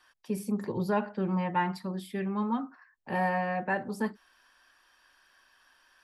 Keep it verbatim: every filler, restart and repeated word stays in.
Kesinlikle uzak durmaya ben çalışıyorum ama e, ben uzak